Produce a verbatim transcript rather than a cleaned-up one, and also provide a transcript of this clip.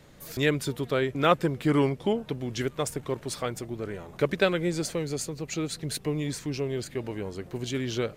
Niemcy tutaj na tym kierunku, to był dziewiętnasty Korpus Heinza Guderiana. Kapitan Agnieszka ze swoim zastępcą przede wszystkim spełnili swój żołnierski obowiązek. Powiedzieli, że